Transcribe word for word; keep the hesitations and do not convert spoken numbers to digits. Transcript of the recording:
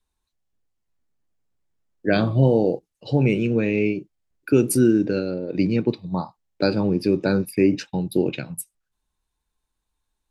然后后面因为各自的理念不同嘛，大张伟就单飞创作这样子。